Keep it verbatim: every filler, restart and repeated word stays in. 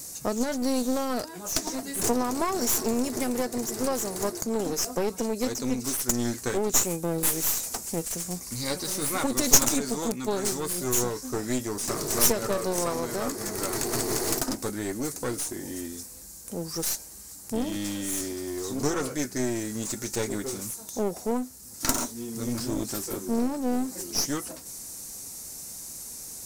Однажды игла поломалась, и мне прям рядом с глазом воткнулась. Поэтому я поэтому теперь быстро не летает. Очень боюсь этого. Я это все знаю, потому что на, производ... на производстве видел сам. Всякое бывало, да? Да. По две иглы в пальцы и... Ужас. И вы разбитые нити притягивателя. Ого. Потому что вот это ну, да. шьет.